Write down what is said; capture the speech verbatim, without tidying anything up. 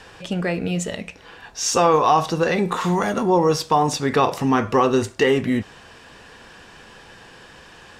making great music. So after the incredible response we got from my brother's debut,